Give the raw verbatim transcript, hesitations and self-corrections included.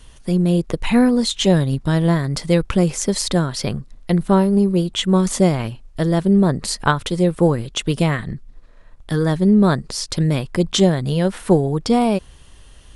They made the perilous journey by land to their place of starting, and finally reached Marseille eleven months after their voyage began. Eleven months to make a journey of four days.